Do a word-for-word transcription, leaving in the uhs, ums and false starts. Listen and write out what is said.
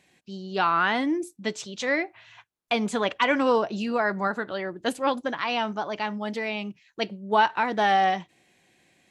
beyond the teacher. And to like, I don't know, you are more familiar with this world than I am, but like, I'm wondering like, what are the